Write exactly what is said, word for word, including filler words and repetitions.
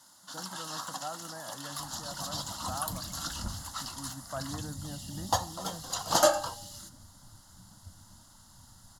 centro da nossa casa, né? Aí a gente ia atrás de sala, tipo de palheirazinha assim bem fininha.